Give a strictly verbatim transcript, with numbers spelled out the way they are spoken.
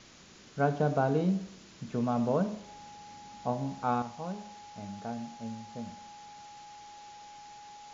Rajabali, Jumaboy, Ong Ah Hoi, and Gan Eng Seng.